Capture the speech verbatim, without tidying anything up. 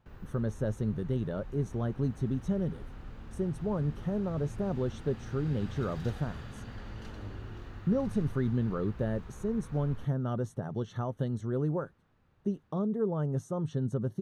from assessing the data is likely to be tentative, since one cannot establish the true nature of the facts. Milton Friedman wrote that since one cannot establish how things really work, the underlying assumptions of a